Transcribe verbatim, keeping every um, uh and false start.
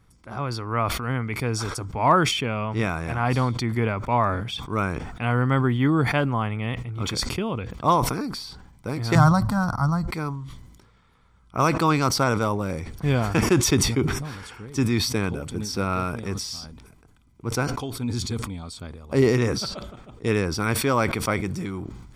that was a rough room because it's a bar show. Yeah, yeah. And I don't do good at bars. Right. And I remember you were headlining it, and you okay. just killed it. Oh, thanks. Thanks. Yeah, yeah I like. Uh, I like. Um, I like going outside of L A. Yeah. to do oh, to do stand up. It's uh, it's. Outside. What's that? Colton is definitely outside L A. It is. It is, and I feel like if I could do